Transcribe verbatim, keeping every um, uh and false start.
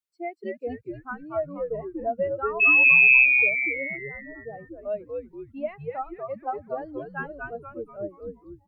क्षेत्र के स्थानीय रूप से नवेगांव से सेहो जानल जाइत अछि, किएक तऽ एतय जल निकाय उपस्थित अछि।